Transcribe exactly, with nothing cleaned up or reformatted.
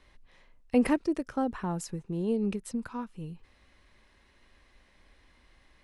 and come to the clubhouse with me and get some coffee.